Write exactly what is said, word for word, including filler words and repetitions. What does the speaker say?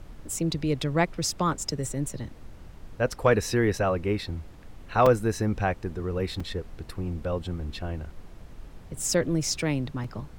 It seemed to be a direct response to this incident. That's quite a serious allegation. How has this impacted the relationship between Belgium and China? It's certainly strained, Michael.